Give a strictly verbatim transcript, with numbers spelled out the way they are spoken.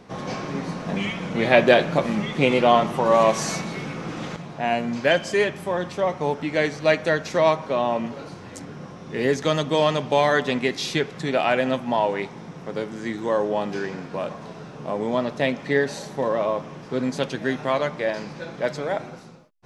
And we had that painted on for us. And that's it for our truck. I hope you guys liked our truck. Um, it is going to go on a barge and get shipped to the island of Maui, for those of you who are wondering. But uh, we want to thank Pierce for uh, building such a great product, and that's a wrap.